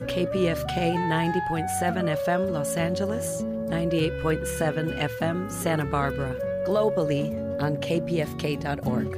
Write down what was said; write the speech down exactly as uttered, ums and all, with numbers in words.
K P F K ninety point seven F M Los Angeles, ninety-eight point seven F M Santa Barbara. Globally on K P F K dot org.